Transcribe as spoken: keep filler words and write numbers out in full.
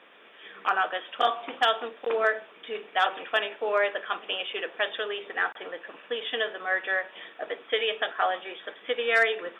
On August twelfth, two thousand twenty-four, the company issued a press release announcing the completion of the merger of its Citius Oncology subsidiary with